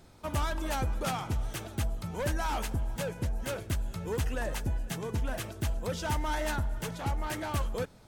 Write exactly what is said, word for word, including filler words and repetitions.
Mani àgbà, ó loud, ó clear, ó clear, ó ṣàmáyà, ó ṣàmáyà.